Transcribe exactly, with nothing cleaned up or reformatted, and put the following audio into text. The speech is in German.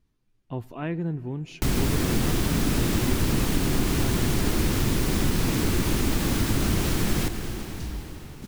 Auf eigenen Wunsch wurde